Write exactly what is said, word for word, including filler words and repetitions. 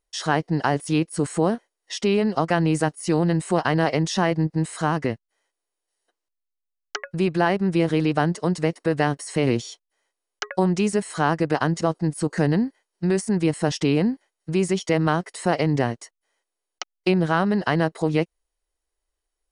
schreiten als je zuvor, stehen Organisationen vor einer entscheidenden Frage. Wie bleiben wir relevant und wettbewerbsfähig? Um diese Frage beantworten zu können, müssen wir verstehen, wie sich der Markt verändert. Im Rahmen einer Projekt